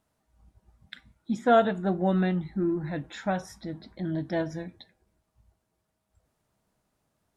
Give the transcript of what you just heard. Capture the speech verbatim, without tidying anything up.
He thought of the woman who had trusted in the desert.